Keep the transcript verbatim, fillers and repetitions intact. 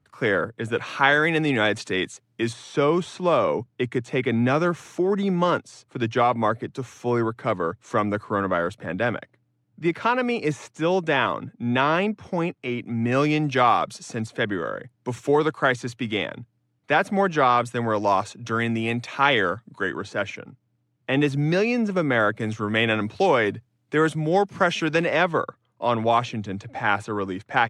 clear is that hiring in the United States is so slow, it could take another forty months for the job market to fully recover from the coronavirus pandemic. The economy is still down nine point eight million jobs since February, before the crisis began. That's more jobs than were lost during the entire Great Recession. And as millions of Americans remain unemployed, there is more pressure than ever on Washington to pass a relief package.